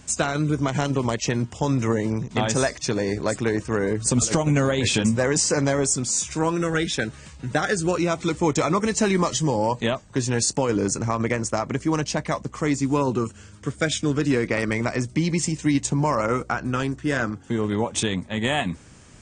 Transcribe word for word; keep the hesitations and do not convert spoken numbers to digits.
stand with my hand on my chin, pondering nice. intellectually, like Louis Theroux. Some strong narration. There is, and there is some strong narration. That is what you have to look forward to. I'm not going to tell you much more, yep. because, you know, spoilers and how I'm against that, but if you want to check out the crazy world of professional video gaming, that is B B C Three tomorrow at nine p m We will be watching again.